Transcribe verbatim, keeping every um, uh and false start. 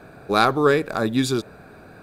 elaborate. I use it